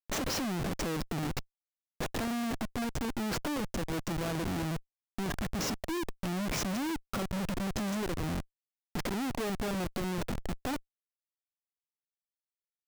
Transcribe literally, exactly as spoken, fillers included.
совсем не хотелось думать. Странная оплата не стоит того, это валили. Несколько секунд и у них сидели как бы гипнотизированные. И кривенькую он плавно понял,